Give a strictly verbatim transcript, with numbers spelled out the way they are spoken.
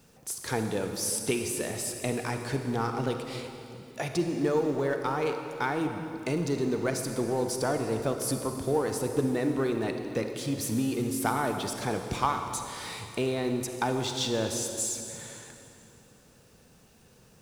kind of stasis, and I could not, like, I didn't know where I I ended and the rest of the world started. I felt super porous, like the membrane that, that keeps me inside just kind of popped. And I was just,